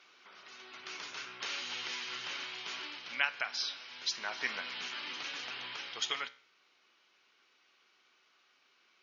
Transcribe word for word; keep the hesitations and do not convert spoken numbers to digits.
Νάτας, στην Αθήνα. Το Stoner